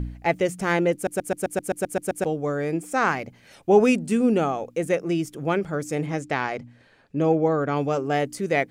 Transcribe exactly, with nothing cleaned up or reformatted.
At this time, it's we're inside. What we do know is at least one person has died. No word on what led to that